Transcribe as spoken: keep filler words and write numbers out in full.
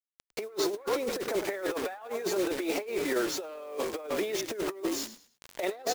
He was looking to compare the values and the behaviors of uh, these two groups, and as